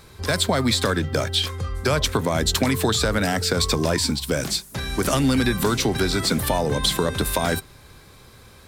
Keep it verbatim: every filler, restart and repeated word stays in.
That's why we started Dutch. Dutch provides twenty-four seven access to licensed vets with unlimited virtual visits and follow-ups for up to five